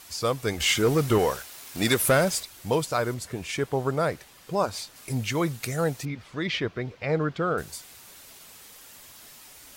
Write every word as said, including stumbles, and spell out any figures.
Something she'll adore. Need it fast? Most items can ship overnight. Plus, enjoy guaranteed free shipping and returns.